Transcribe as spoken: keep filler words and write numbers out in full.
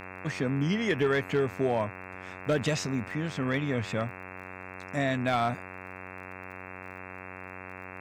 was your media director for the Jesse Lee Peterson radio show. And uh,